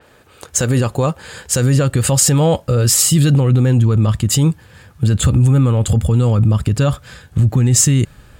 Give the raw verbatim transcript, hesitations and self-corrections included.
Ça veut dire quoi ? Ça veut dire que forcément, euh, si vous êtes dans le domaine du web marketing, vous êtes vous-même un entrepreneur web marketeur, vous connaissez